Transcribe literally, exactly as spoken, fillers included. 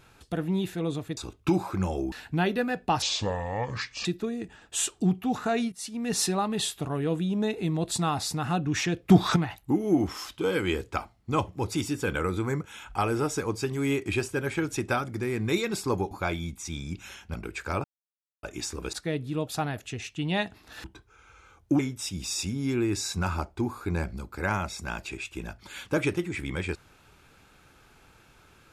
První filozofy, co tuchnou, najdeme pasáž, cituji, s utuchajícími silami strojovými i mocná snaha duše tuchne. Uf, to je věta. No, moc jí sice nerozumím, ale zase oceňuji, že jste našel citát, kde je nejen slovo uchající, nám dočkal, ale i slovenské dílo psané v češtině. Ující síly, snaha tuchne, no krásná čeština. Takže teď už víme, že